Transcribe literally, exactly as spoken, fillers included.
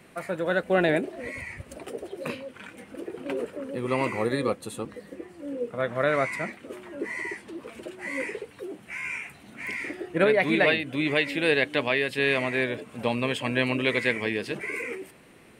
আচ্ছা যোগাযোগ করে নেবেন। এগুলো আমার ঘরেরই বাচ্চা, সব আপনার ঘরের বাচ্চা। এরা ভাই একই ভাই, দুই ভাই ছিল। এর একটা ভাই আছে আমাদের দমদমে সঞ্জয় মণ্ডলের কাছে, এক ভাই আছে।